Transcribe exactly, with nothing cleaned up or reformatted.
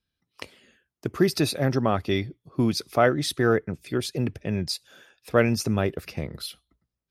The priestess Andromache, whose fiery spirit and fierce independence threatens the might of kings.